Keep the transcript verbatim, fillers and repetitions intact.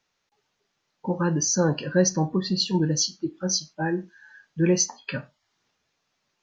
Konrad cinq reste en possession de la cité principale de Lesnica.